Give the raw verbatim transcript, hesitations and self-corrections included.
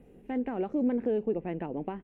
แฟนเก่าแล้วคือมันเคยคุยกับแฟนเก่าบ้างปะ